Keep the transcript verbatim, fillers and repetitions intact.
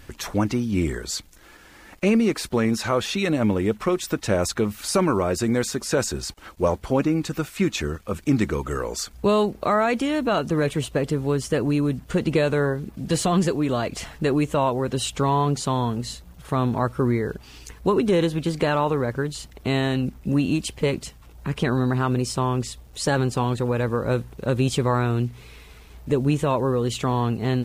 for twenty years. Amy explains how she and Emily approached the task of summarizing their successes while pointing to the future of Indigo Girls. Well, our idea about the retrospective was that we would put together the songs that we liked, that we thought were the strong songs from our career. What we did is we just got all the records, and we each picked, I can't remember how many songs, seven songs or whatever, of, of each of our own that we thought were really strong. And